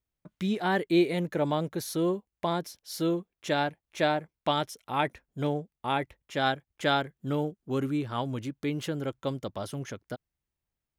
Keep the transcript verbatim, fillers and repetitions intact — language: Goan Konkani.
पी.आर.ए.एन. क्रमांक स पांच स चार चार पांच आठ णव आठ चार चार णव वरवीं हांव म्हजी पेन्शन रक्कम तपासूंक शकतां?